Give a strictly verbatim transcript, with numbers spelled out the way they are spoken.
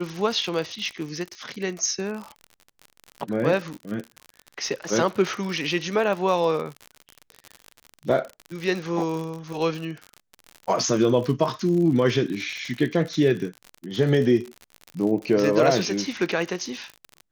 Je vois sur ma fiche que vous êtes freelancer. Ouais, ouais, vous... ouais. C'est ouais. un peu flou, j'ai du mal à voir euh... bah, d'où viennent vos, vos revenus. Oh, ça vient d'un peu partout. Moi, je suis quelqu'un qui aide. J'aime aider. Donc, vous euh, êtes dans voilà, l'associatif, je... le caritatif?